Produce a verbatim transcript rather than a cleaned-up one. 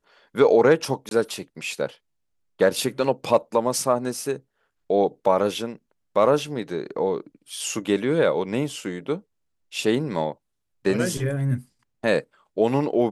Ve oraya çok güzel çekmişler. Gerçekten o patlama sahnesi, o barajın, baraj mıydı? O su geliyor ya, o neyin suyuydu? Şeyin mi o? Baraj Denizin. ya, aynen. He, onun o